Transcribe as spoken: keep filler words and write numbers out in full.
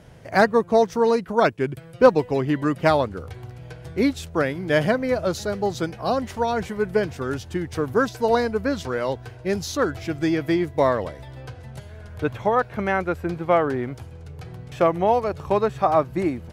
agriculturally corrected biblical Hebrew calendar. Each spring, Nehemiah assembles an entourage of adventurers to traverse the land of Israel in search of the Aviv barley. The Torah commands us in Devarim, Shamor et Chodesh HaAviv,